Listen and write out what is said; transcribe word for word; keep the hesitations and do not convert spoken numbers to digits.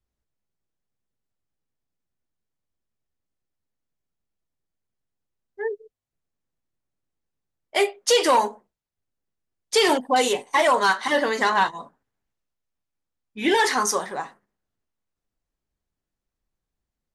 哎，这种这种可以，还有吗？还有什么想法吗？娱乐场所是吧？